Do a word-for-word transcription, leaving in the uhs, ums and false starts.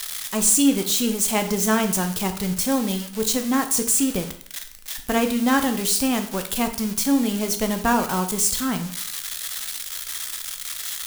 I see that she has had designs on Captain Tilney which have not succeeded, but I do not understand what Captain Tilney has been about all this time.